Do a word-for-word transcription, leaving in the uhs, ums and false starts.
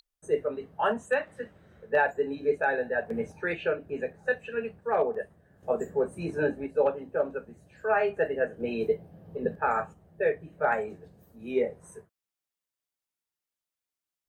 Say from the onset that the Nevis Island administration is exceptionally proud of the Four Seasons Resort in terms of the strides that it has made in the past thirty-five years.